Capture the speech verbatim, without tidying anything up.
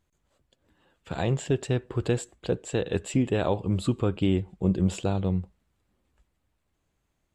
Vereinzelte Podestplätze erzielte er auch im Super-G und im Slalom.